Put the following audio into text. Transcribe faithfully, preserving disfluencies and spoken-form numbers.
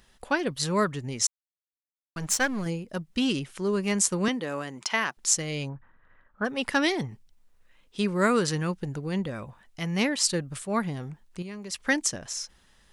quite absorbed in these, when suddenly a bee flew against the window and tapped, saying, "Let me come in." He rose and opened the window, and there stood before him the youngest princess.